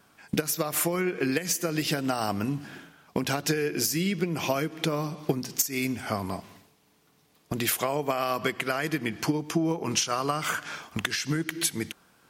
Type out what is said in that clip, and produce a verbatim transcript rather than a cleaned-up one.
Das war voll lästerlicher Namen und hatte sieben Häupter und zehn Hörner. Und die Frau war bekleidet mit Purpur und Scharlach und geschmückt mit